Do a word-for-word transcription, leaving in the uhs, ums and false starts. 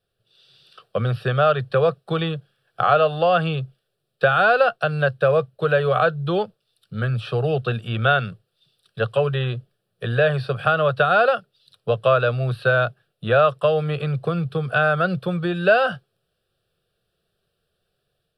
ومن ثمار التوكل على الله تعالى أن التوكل يعد من شروط الإيمان، لقول الله سبحانه وتعالى: وقال موسى يا قوم إن كنتم آمنتم بالله